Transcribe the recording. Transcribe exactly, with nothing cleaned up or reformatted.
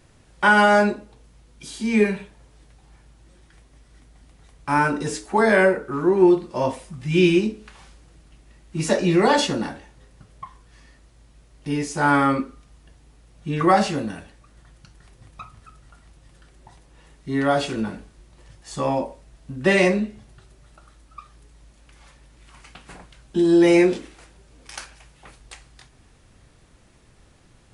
and here and square root of d is an irrational. Is um irrational. Irrational. So then length